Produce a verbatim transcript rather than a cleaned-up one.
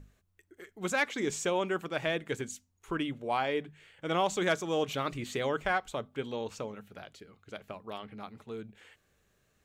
it was actually a cylinder for the head because it's pretty wide. And then also he has a little jaunty sailor cap, so I did a little cylinder for that too because that felt wrong to not include.